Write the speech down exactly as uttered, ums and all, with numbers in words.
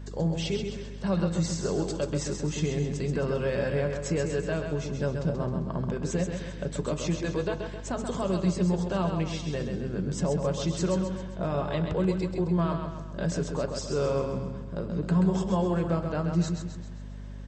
ომში თავდაცვის უწყების გუშინ წინდელ რეაქციაზე და გუშინ დავთვალ ამბებზე რაც უკავშირდებოდა სამწუხაროდ ისე მოხდა აღნიშნულ საუბარშიც რომ აი ამ პოლიტიკურმა ასე ვთქვათ გამოხმაურებამ და ამ